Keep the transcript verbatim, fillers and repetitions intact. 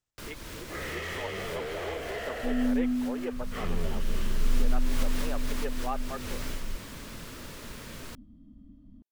એક દરેક કોઈએ પત્તાનો બનાવવો, જેનાથી તમને અપ્રિય સ્વાદ મળશે.